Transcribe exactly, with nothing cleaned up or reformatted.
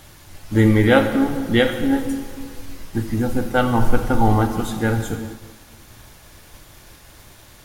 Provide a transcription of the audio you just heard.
De inmediato, Diógenes decidió aceptar una oferta como maestro auxiliar en su escuela.